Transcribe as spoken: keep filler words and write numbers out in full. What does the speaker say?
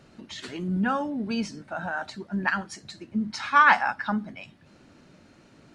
Actually, no reason for her to announce it to the entire company.